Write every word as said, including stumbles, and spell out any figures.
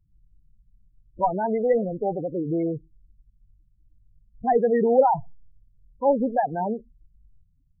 ก่อนหน้านี้ก็ยังเห็นตัวปกติดีใครจะไปรู้ล่ะเขาคิดแบบนั้น